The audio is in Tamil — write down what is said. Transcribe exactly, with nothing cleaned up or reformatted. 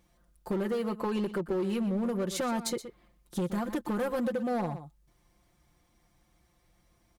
குலதெய்வ கோயிலுக்கு போய் மூணு வருஷம் ஆச்சு. ஏதாவது குறை வந்துடுமோ?